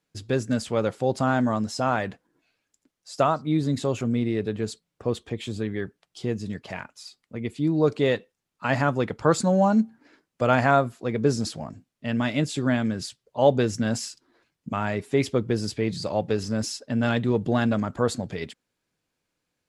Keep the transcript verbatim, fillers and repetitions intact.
business, whether full-time or on the side, stop using social media to just post pictures of your kids and your cats. Like if you look at, I have like a personal one, but I have like a business one, and my Instagram is all business. My Facebook business page is all business. And then I do a blend on my personal page.